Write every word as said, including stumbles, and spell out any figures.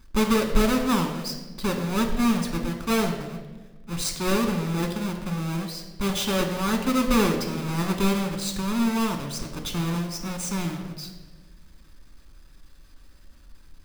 They built better homes, took more pains with their clothing, were skilled in the making of canoes, and showed marked ability in navigating the stormy waters of the channels and sounds.